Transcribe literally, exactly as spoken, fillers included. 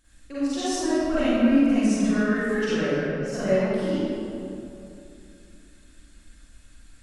It was just like putting green things into a refrigerator so they will keep.